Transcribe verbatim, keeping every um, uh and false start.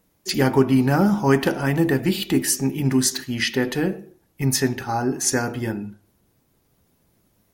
Jagodina heute eine der wichtigsten Industriestädte in Zentralserbien.